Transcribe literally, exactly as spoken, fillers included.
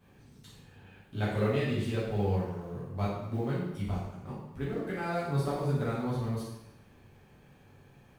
La colonia dirigida por Batwoman y Batman, ¿no? Primero que nada, nos estamos enterando más o menos